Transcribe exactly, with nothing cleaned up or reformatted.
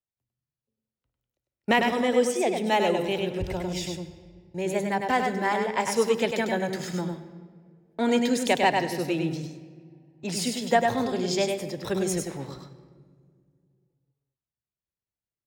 Ma grand-mère aussi a du mal à ouvrir le pot de cornichons, mais elle n'a pas de mal à sauver quelqu'un d'un étouffement. On est tous capables de sauver une vie. Il suffit d'apprendre les gestes de premier secours.